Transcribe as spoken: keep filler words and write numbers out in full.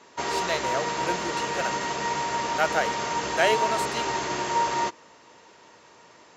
सिनायनायाव रोंगौथि गोनां, नाथाय डायग्नोस्टिक